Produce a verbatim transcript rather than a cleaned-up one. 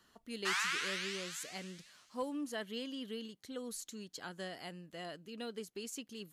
populated areas, and homes are really, really close to each other, and uh, you know, there's basically